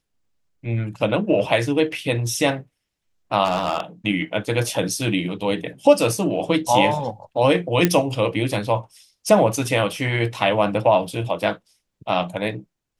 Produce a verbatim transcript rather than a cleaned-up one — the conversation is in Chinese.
嗯，可能我还是会偏向啊、旅呃这个城市旅游多一点，或者是我会结合，哦，我会我会综合，比如讲说，像我之前有去台湾的话，我是好像啊、可能。